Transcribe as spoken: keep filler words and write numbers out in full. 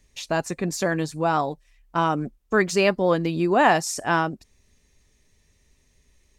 That's a concern as well. Um, for example, in the U S, um,